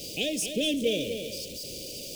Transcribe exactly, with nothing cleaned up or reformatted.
Ice Climbers.